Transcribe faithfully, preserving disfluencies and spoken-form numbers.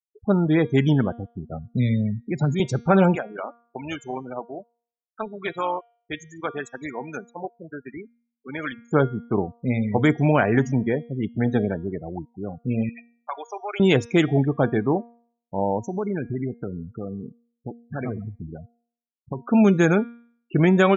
펀드의 대리인을 맡았습니다. 네. 이게 단순히 재판을 한 게 아니라 법률 조언을 하고 한국에서 대주주가 될 자격이 없는 사모펀드들이 은행을 입수할 수 있도록 네. 법의 구멍을 알려준 게 사실 이 김현정이라는 얘기가 나오고 있고요. 네. 하고 소버린이 에스케이를 공격할 때도 어, 소버린을 대리했던 그런 사례가 있었습니다. 더 큰 문제는 김현정을